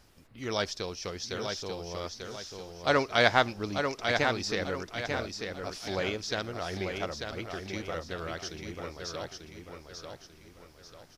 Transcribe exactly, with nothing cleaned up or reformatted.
your lifestyle choice there. Lifestyle so, choice uh, there. Lifestyle, uh, I don't. I haven't really. I don't. I, I can't really say I've ever. I can't really say I've ever a fillet of salmon. I may have had a bite or two, but I've never actually made one myself.